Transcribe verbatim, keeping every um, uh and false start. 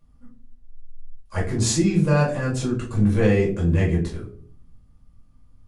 I conceive that answer to convey a negative.